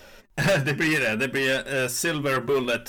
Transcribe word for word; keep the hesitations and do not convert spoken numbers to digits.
Det blir det. Det blir uh, Silver Bullet